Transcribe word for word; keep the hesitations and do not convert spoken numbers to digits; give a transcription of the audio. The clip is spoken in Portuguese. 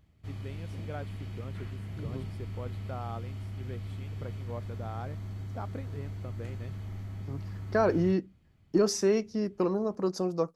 e bem assim gratificante, edificante, uhum. que você pode estar, além de se divertindo, para quem gosta da área, está aprendendo também, né? Cara, e eu sei que, pelo menos na produção de Doc